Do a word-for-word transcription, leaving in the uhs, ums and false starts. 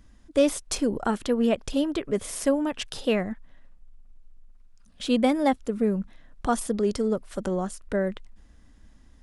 This too after we had tamed it with so much care. She then left the room, possibly to look for the lost bird.